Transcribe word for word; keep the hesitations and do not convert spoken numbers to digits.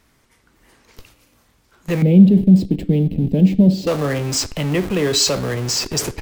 The main difference between conventional submarines and nuclear submarines is the